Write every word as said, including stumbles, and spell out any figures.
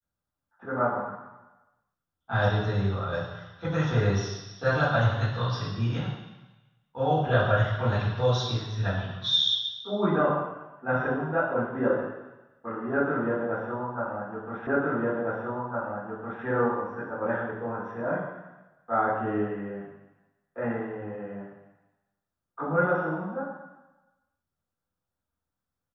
Prepárame. A ver, yo te digo, a ver, ¿qué prefieres? ¿Ser la pareja que todos envidian o la pareja con la que todos quieren ser amigos? Uy, no. La segunda, olvídate. Olvídate, olvídate la segunda, no. Yo prefiero, olvídate la segunda, no. Yo prefiero ser la pareja que todos desean a que... eh, ¿cómo es la segunda?